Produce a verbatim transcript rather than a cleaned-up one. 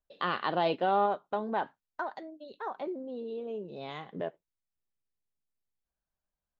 อ่ะอะไรก็ต้องแบบเอาอันนี้เอาอันนี้อะไรอย่างเงี้ยแบบ